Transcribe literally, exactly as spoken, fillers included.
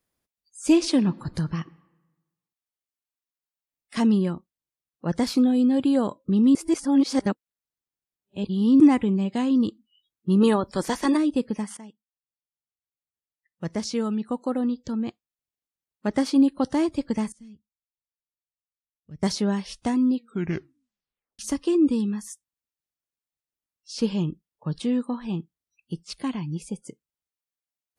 聖書の言葉。神よ、私の祈りを耳捨て損者だ。永遠なる願いに耳を閉ざさないでください。私を御心に留め、私に答えてください。私は悲嘆に来る。叫んでいます。詩編ごじゅうご編いちからに節。